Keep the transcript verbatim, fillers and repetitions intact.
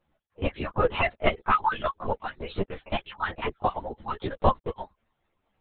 If you could have an hour-long conversation with anyone at all, who would you talk to?